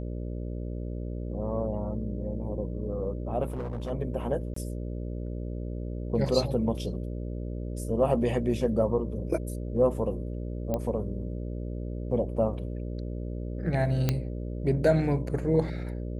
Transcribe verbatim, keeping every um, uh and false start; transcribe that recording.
اه يا عم يا نهار ابيض، انت عارف لو ما كانش عندي امتحانات يا كنت رحت خسارة. الماتش ده. بس الواحد بيحب يشجع برضه، يوفر يوفر الفرق بتاعته. يعني بالدم وبالروح.